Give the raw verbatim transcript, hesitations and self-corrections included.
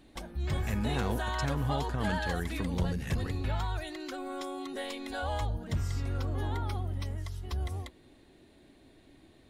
And now, a town hall commentary from Loman Henry.